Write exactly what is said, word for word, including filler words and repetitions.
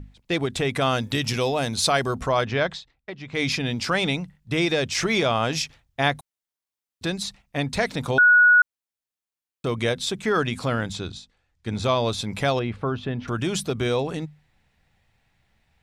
They would take on digital and cyber projects, education and training, data triage, acquisitions, and technical. Also get security clearances. Gonzalez and Kelly first introduced the bill in